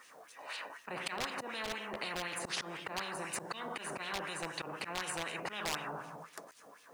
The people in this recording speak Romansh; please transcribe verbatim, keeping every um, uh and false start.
Frequentamein erel fuschun treis enzacontas gaudas entuorn casa e pleronio.